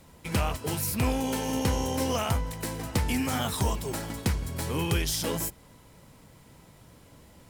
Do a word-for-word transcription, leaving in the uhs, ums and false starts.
Уснула и на охоту вышел.